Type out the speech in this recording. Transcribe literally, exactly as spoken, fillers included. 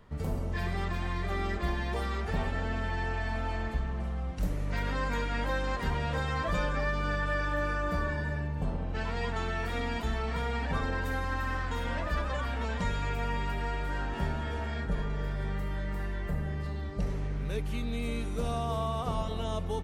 Με κυνηγάν από